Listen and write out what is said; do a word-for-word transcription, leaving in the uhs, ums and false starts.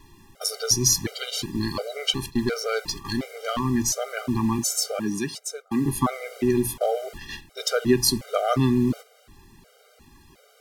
Also das ist wirklich eine Errungenschaft, die wir seit einigen Jahren jetzt haben. Wir haben damals zwanzig sechzehn angefangen, im B L V detailliert zu planen,